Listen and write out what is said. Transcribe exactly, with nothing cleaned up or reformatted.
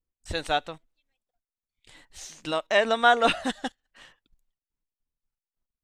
Sensato. Es lo, es lo malo.